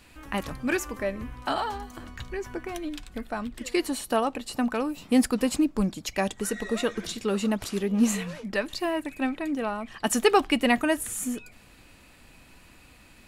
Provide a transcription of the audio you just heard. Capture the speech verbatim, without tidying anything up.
A je to rozpukaný. Oh, rozpukaný. Doufám. Počkej, co se stalo? Proč je tam kaluž? Jen skutečný puntičkář by se pokoušel utřít louži na přírodní zemi. Dobře, tak to nebudem dělat. A co ty bobky, ty nakonec...